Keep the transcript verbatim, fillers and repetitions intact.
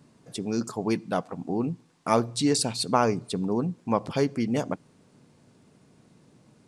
ជំងឺ COVID mười chín ឲ្យជាសះស្បើយចំនួនยี่สิบสองនាក់